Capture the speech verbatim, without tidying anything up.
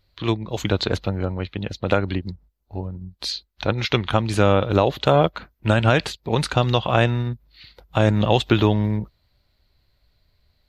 geflogen, auch wieder zur S-Bahn gegangen, weil ich bin ja erstmal da geblieben. Und dann, stimmt, kam dieser Lauftag. Nein, halt, bei uns kam noch ein, ein Ausbildung